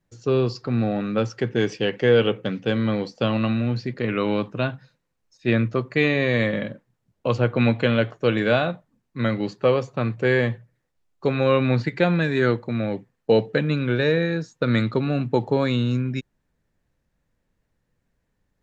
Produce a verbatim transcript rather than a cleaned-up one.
estos como ondas que te decía que de repente me gusta una música y luego otra, siento que, o sea, como que en la actualidad me gusta bastante como música medio como pop en inglés, también como un poco indie.